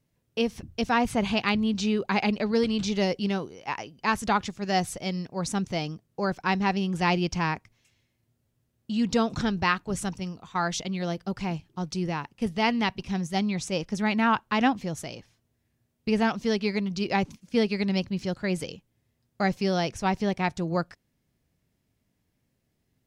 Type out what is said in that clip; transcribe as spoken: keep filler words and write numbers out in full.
if if I said, hey, I need you, I, I really need you to, you know, ask the doctor for this and or something, or if I'm having an anxiety attack, you don't come back with something harsh and you're like, okay, I'll do that. Because then that becomes, then you're safe. Because right now I don't feel safe because I don't feel like you're going to do, I feel like you're going to make me feel crazy. Or I feel like, so I feel like I have to work.